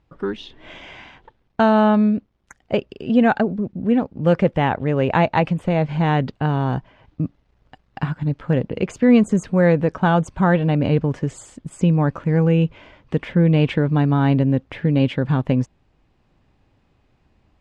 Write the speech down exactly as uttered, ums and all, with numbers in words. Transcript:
workers? Um, you know, we don't look at that really. I, I can say I've had, uh, how can I put it, experiences where the clouds part and I'm able to s- see more clearly the true nature of my mind and the true nature of how things